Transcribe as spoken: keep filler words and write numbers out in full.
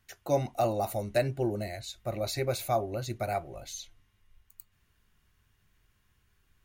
com el La Fontaine polonès per les seves faules i paràboles.